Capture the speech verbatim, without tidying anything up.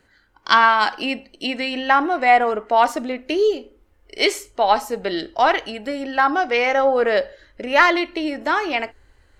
இது இது இல்லாமல் வேற ஒரு பாசிபிலிட்டி இஸ் பாசிபிள், ஆர் இது இல்லாமல் வேற ஒரு ரியாலிட்டி தான் எனக்கு